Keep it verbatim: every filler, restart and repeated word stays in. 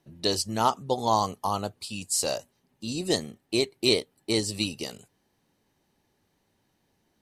does not belong on a pizza, even it it is vegan.